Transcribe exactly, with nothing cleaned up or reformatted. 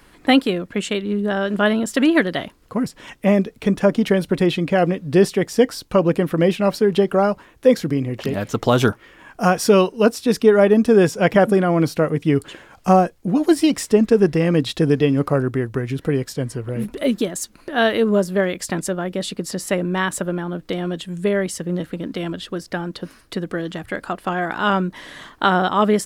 Thank you. Appreciate you uh, inviting us to be here today. Of course. And Kentucky Transportation Cabinet District six Public Information Officer Jake Ryle, thanks for being here, Jake. Yeah, it's a pleasure. Uh, so let's just get right into this. Uh, Kathleen, I want to start with you. Uh, what was the extent of the damage to the Daniel Carter Beard Bridge? It was pretty extensive, right? Uh, yes, uh, it was very extensive. I guess you could just say a massive amount of damage, very significant damage was done to to the bridge after it caught fire. Um, uh, obviously,